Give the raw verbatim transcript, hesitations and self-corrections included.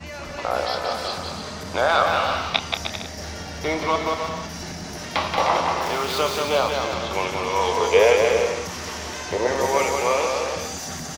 Now, things were, there was something else I was going to go over there. Remember what it was?